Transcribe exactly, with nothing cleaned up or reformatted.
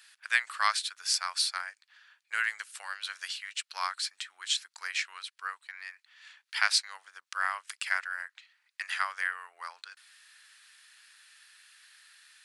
I then crossed to the south side, noting the forms of the huge blocks into which the glacier was broken in, passing over the brow of the cataract, and how they were welded.